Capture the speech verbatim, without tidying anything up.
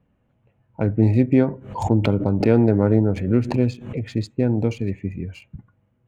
Al principio, junto al Panteón de Marinos Ilustres, existían dos edificios.